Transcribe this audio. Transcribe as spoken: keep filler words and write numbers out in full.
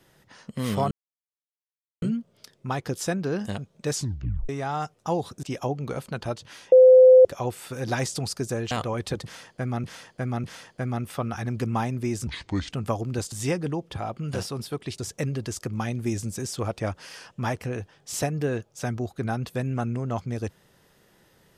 mhm. von Michael Sandel, ja. dessen ja auch die Augen geöffnet hat auf Leistungsgesellschaft ja. bedeutet, wenn man, wenn man, wenn man von einem Gemeinwesen spricht und warum das sehr gelobt haben, dass ja. uns wirklich das Ende des Gemeinwesens ist. So hat ja Michael Sandel sein Buch genannt, wenn man nur noch merit